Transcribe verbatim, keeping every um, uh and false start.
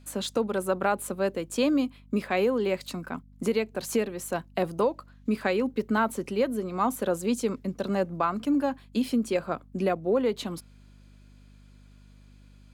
Чтобы разобраться в этой теме, Михаил Лехченко, директор сервиса F-Doc. Михаил пятнадцать лет занимался развитием интернет-банкинга и финтеха для более чем